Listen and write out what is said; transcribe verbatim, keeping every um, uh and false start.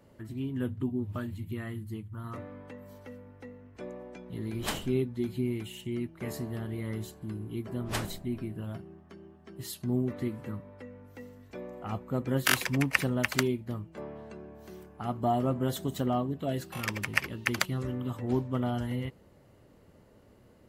आज की लड्डू गोपाल जी की आइज देखना आप, ये देखिए शेप, देखिए शेप कैसे जा रही है इसकी, एकदम मछली की तरह स्मूथ एकदम। आपका ब्रश स्मूथ चलना चाहिए एकदम, आप बार बार ब्रश को चलाओगे तो आइस खराब हो जाएगी। अब देखिए हम इनका होठ बना रहे हैं।